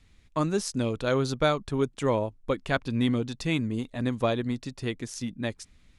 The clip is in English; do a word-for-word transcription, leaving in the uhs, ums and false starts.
On this note, I was about to withdraw, but Captain Nemo detained me and invited me to take a seat next.